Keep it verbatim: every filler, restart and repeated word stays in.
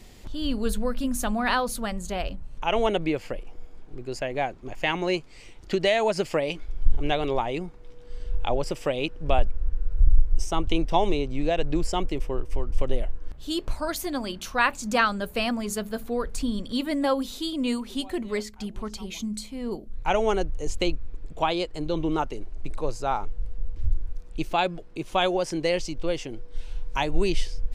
He was working somewhere else Wednesday. I don't want to be afraid because I got my family. Today I was afraid. I'm not going to lie to you. I was afraid, but something told me you got to do something for, for, for there. He personally tracked down the families of the fourteen, even though he knew he could risk deportation too. I don't want to stay quiet and don't do nothing because uh, if I if I was in their situation, I wish